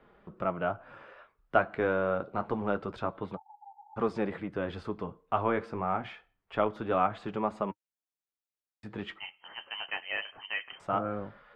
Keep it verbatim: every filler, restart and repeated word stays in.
to pravda, tak na tomhle je to třeba poznat. Hrozně rychlý to je, že jsou to ahoj, jak se máš, čau, co děláš, jsi doma sama, si tričko.